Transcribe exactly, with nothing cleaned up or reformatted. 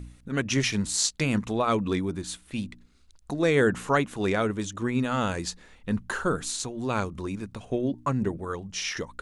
The magician stamped loudly with his feet, glared frightfully out of his green eyes, and cursed so loudly that the whole underworld shook.